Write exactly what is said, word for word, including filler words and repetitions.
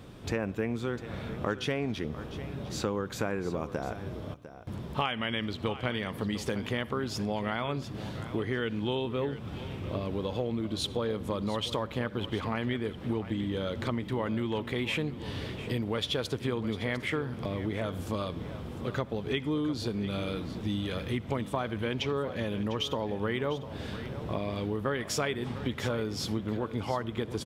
ten. Things are, are changing, so we're excited about that. Hi, my name is Bill Penny. I'm from East End Campers in Long Island. We're here in Louisville uh, with a whole new display of uh, North Star campers behind me that will be uh, coming to our new location in West Chesterfield, New Hampshire. Uh, we have uh, a couple of igloos and uh, the uh, eight point five Adventurer and a North Star Laredo. Uh, we're very excited because we've been working hard to get this